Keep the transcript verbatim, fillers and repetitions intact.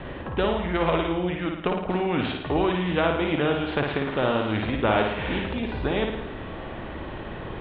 Então, de Hollywood, o Tom Cruise, hoje já beirando os sessenta anos de idade, e que sempre